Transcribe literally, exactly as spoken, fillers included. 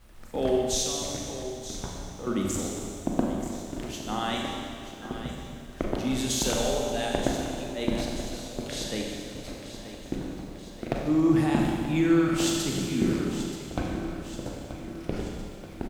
Fold some, thirty-fold. Verse nine. Jesus said all of that to make a statement. Who hath ears to hear,